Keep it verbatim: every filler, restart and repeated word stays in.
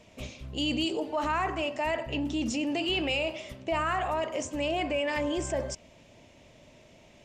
ईदी उपहार देकर इनकी ज़िंदगी में प्यार और स्नेह देना ही सच